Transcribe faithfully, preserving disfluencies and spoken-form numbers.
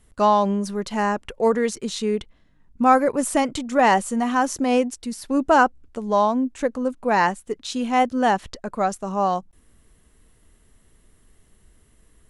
Gongs were tapped, orders issued. Margaret was sent to dress, and the housemaids to swoop up the long trickle of grass that she had left across the hall.